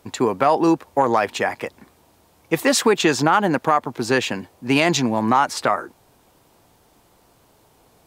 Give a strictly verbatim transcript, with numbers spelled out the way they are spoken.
to a belt loop or life jacket. If this switch is not in the proper position, the engine will not start.